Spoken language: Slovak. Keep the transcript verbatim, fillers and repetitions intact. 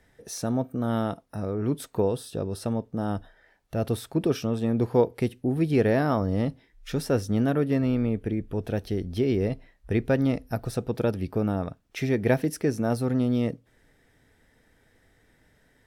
samotná ľudskosť alebo samotná táto skutočnosť, jednoducho, keď uvidí reálne, čo sa s nenarodenými pri potrate deje, prípadne ako sa potrat vykonáva. Čiže grafické znázornenie